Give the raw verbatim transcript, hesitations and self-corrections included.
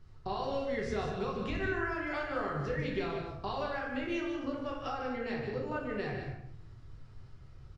All over yourself. Go, get it around your underarms. There you go. All around, maybe a little, little up on your neck, a little on your neck.